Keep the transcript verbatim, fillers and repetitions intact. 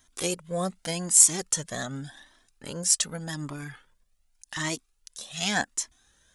They'd want things said to them, things to remember. I can't.